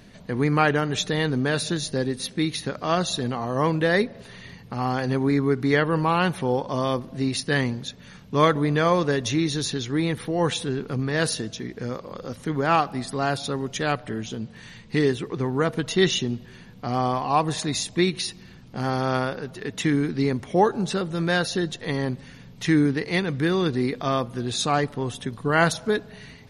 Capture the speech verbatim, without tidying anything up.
that we might understand the message that it speaks to us in our own day, uh, and that we would be ever mindful of these things. Lord, we know that Jesus has reinforced a, a message uh, throughout these last several chapters, and his the repetition uh, obviously speaks uh, to the importance of the message and to the inability of the disciples to grasp it